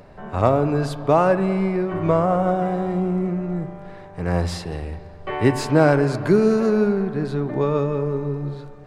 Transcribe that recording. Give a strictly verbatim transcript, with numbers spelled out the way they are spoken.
on this body of mine. And I say, it's not as good as it was.